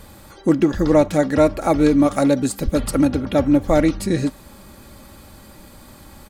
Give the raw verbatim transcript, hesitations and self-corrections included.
ውድብ ሕብራት ሃገራት ኣብ መቀለ ብዝተፈጸመ ድብዳብ ነፋሪት